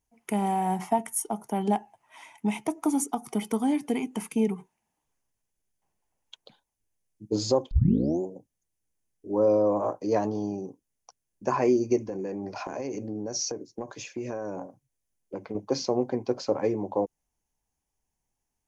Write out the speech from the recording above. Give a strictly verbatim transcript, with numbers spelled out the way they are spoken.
كfacts أكتر لأ، محتاج قصص أكتر تغيّر طريقة تفكيره. بالضبط. ويعني ده حقيقي جدًا، لإن الحقايق اللي الناس بتتناقش فيها، لكن القصة ممكن تكسر أي مقاومة.